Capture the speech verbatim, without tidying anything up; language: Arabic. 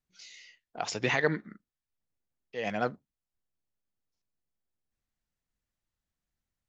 اصل دي حاجه م- يعني انا